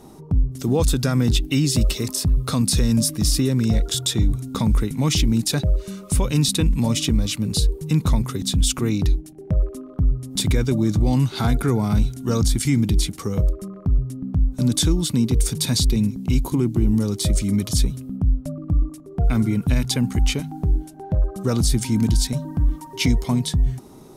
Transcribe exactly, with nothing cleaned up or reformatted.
The Water Damage Easy Kit contains the C M E X two concrete moisture meter for instant moisture measurements in concrete and screed, together with one Hygroeye relative humidity probe, and the tools needed for testing equilibrium relative humidity, ambient air temperature, relative humidity, dew point,